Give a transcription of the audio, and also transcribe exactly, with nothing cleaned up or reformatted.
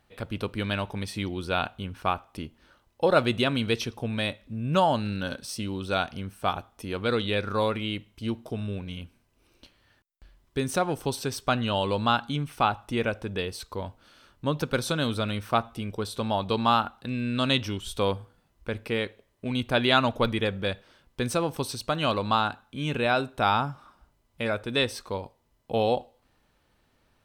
capito più o meno come si usa infatti. Ora vediamo invece come non si usa infatti, ovvero gli errori più comuni. Pensavo fosse spagnolo, ma infatti era tedesco. Molte persone usano infatti in questo modo, ma non è giusto, perché un italiano qua direbbe pensavo fosse spagnolo, ma in realtà era tedesco, o